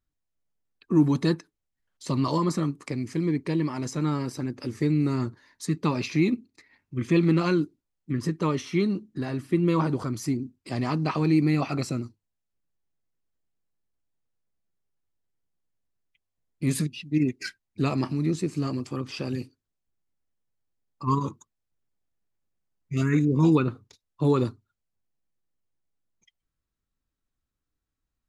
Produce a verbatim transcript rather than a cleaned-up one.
روبوتات صنعوها مثلا. كان فيلم بيتكلم على سنة سنة ألفين وستة وعشرين، والفيلم نقل من ستة وعشرين ل ألفين ومية وواحد وخمسين، يعني عدى حوالي مية وحاجة سنة. يوسف الشريف. لا، محمود يوسف لا، ما اتفرجتش عليه. اه، ايوه هو ده، هو ده.